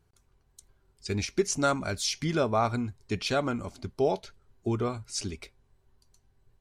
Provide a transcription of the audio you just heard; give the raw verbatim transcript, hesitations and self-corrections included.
Seine Spitznamen als Spieler waren „The Chairman of the Board“ oder „Slick“.